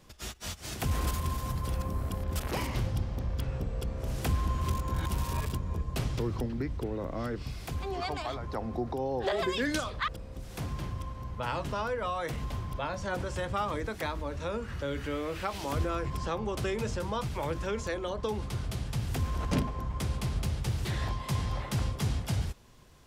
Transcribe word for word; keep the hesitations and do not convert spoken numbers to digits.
Tôi không biết cô là ai. Tôi không phải là chồng của cô. Điên rồi. Bão tới rồi. Bão sao nó sẽ phá hủy tất cả mọi thứ. Từ trường khắp mọi nơi. Sóng vô tiếng nó sẽ mất. Mọi thứ sẽ nổ tung.